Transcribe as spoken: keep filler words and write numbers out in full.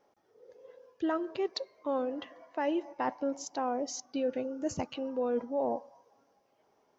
Plunkett earned five battle stars during the Second World War.